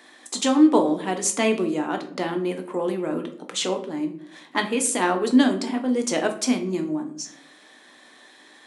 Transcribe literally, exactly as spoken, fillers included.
Sir John Ball had a stable yard down near the Crawley Road, up a short lane, and his sow was known to have a litter of ten young ones.